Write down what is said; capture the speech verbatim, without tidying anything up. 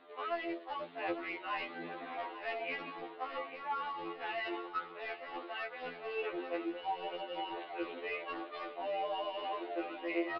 I hope every night when you come round and there goes my revolution, all to me, all to me.